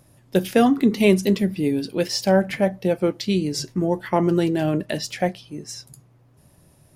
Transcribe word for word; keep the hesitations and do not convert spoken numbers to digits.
The film contains interviews with Star Trek devotees more commonly known as Trekkies.